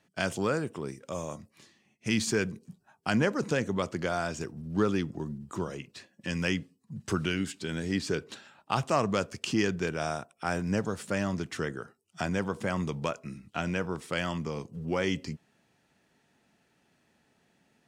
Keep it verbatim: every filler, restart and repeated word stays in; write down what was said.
athletically. Uh, he said, I never think about the guys that really were great and they produced. And he said, I thought about the kid that I, I never found the trigger. I never found the button. I never found the way to